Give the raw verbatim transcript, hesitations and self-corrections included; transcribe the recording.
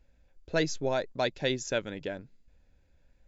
Place white by K seven again.